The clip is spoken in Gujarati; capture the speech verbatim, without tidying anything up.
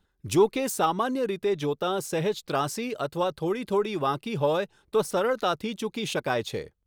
જો કે, સામાન્ય રીતે જોતાં સહેજ ત્રાંસી અથવા થોડી થોડી વાંકી હોય તો સરળતાથી ચૂકી શકાય છે.